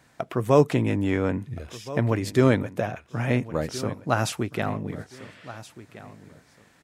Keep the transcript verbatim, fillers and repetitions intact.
provoking in you and yes. and what he's doing with that, right? Right. So last week, Alan, we were